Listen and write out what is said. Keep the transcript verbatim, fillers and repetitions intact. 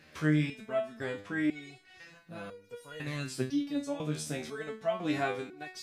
Prix, the Bradford Grand Prix, um, the finance, the deacons, all those things. We're going to probably have a next